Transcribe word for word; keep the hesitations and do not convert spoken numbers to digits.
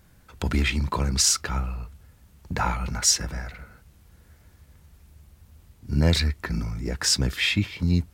Poběžím kolem skal, dál na sever. Neřeknu, jak jsme všichni